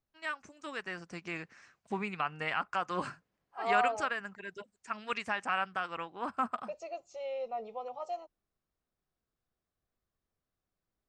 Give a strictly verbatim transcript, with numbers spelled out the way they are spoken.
식량 풍족에 대해서 되게 고민이 많네. 아까도 아, 여름철에는 그래도 작물이 잘 자란다 그러고. 그치, 그치. 난 이번에 화재는